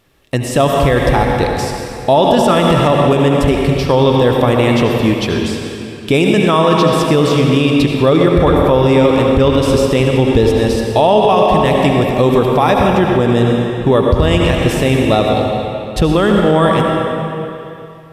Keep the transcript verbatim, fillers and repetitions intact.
and self-care tactics, all designed to help women take control of their financial futures. Gain the knowledge and skills you need to grow your portfolio and build a sustainable business, all while connecting with over five hundred women who are playing at the same level. To learn more and